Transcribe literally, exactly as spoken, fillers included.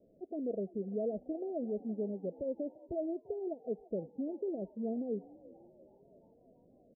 cuando recibía la suma de diez millones de pesos producto de la extorsión que le hacía una víctima.